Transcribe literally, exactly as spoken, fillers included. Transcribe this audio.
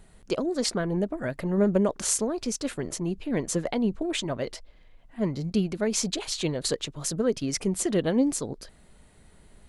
The oldest man in the borough can remember not the slightest difference in the appearance of any portion of it, and indeed the very suggestion of such a possibility is considered an insult.